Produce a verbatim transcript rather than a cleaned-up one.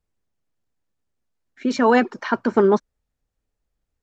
في شوايه بتتحط في النص.